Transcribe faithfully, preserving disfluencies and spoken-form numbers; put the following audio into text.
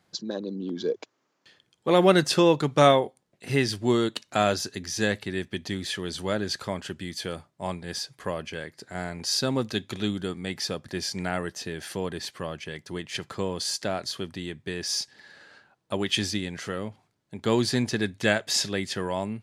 men in music. Well, I want to talk about his work as executive producer as well as contributor on this project, and some of the glue that makes up this narrative for this project, which of course starts with The Abyss, uh, which is the intro, and goes into the depths later on,